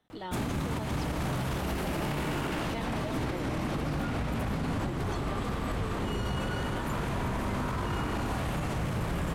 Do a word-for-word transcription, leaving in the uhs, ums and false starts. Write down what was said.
La restauration permet